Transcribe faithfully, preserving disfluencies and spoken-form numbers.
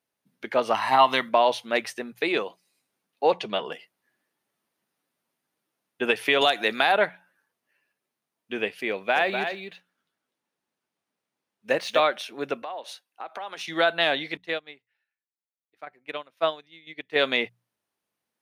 because of how their boss makes them feel, ultimately. Do they feel like they matter? Do they feel valued? valued? That starts with the boss. I promise you right now, you can tell me, if I could get on the phone with you, you could tell me